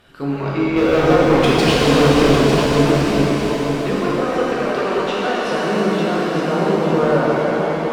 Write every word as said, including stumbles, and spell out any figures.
И закончите, что вы любой процесс, который начинается, они начинаются с того, что